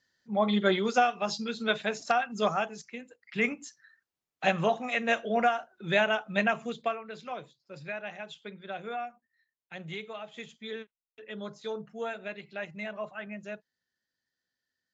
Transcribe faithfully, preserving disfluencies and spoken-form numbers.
Morgen, lieber User. Was müssen wir festhalten, so hart es klingt? Ein Wochenende ohne Werder Männerfußball und es läuft. Das Werder-Herz springt wieder höher. Ein Diego-Abschiedsspiel, Emotion pur, werde ich gleich näher drauf eingehen, Sepp.